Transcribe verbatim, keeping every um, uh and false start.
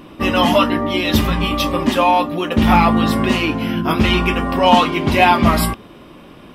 In a hundred years for each of them, dog, would the powers be? I'm eager to brawl you down my